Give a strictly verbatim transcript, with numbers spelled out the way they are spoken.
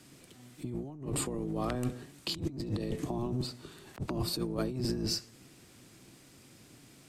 He wandered for a while, keeping the dead palms of the oasis